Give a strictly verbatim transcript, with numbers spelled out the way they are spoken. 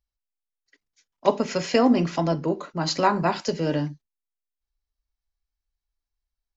Op 'e ferfilming fan dat boek moast lang wachte wurde.